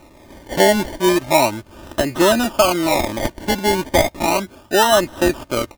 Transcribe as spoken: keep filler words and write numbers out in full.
Home Sweet Home, and join us online at kidwins dot com or on Facebook